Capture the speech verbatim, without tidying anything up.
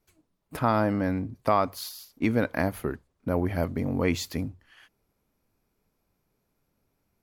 time and thoughts, even effort that we have been wasting